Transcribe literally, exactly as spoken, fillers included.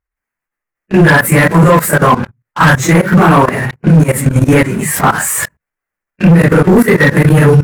Nacija je pod opsadom, a Jack Bauer njezin je jedini spas. Ne propustite premijeru